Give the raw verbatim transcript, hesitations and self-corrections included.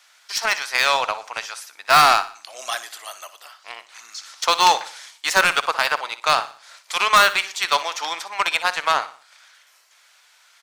추천해주세요 라고 보내주셨습니다. 너무 많이 들어왔나 보다. 음. 음. 저도 이사를 몇 번 다니다 보니까 두루마리 휴지 너무 좋은 선물이긴 하지만